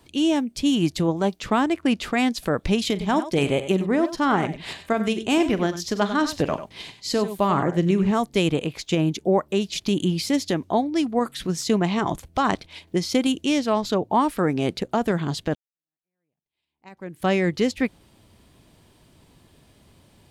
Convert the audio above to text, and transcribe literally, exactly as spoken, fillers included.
E M Ts to electronically transfer patient health data in real time from the ambulance to the hospital. So far, the new Health Data Exchange, or H D E system, only works with Summa Health, but the city is also offering it to other hospitals. Akron Fire District